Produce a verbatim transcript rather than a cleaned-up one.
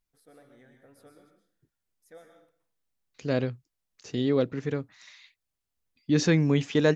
personas y ellos están solos, se van. Claro. Sí, igual prefiero. Yo soy muy fiel al